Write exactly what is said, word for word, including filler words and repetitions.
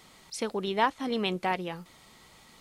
Seguridad alimentaria.